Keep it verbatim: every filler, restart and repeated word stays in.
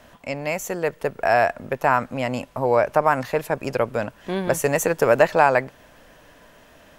الناس اللي بتبقى بتاع يعني هو طبعا الخلفه بايد ربنا، بس الناس اللي بتبقى داخله على